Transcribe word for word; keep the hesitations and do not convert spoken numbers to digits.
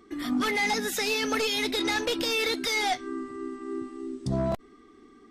உன்னால செய்ய முடியும், எனக்கு நம்பிக்கை இருக்கு.